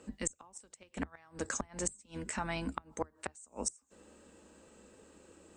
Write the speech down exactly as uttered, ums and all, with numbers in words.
is also taken around the clandestine coming on board vessels.